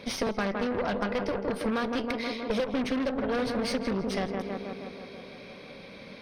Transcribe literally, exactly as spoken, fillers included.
Sistema operatiu, el paquet informàtic és el conjunt de programes més utilitzat.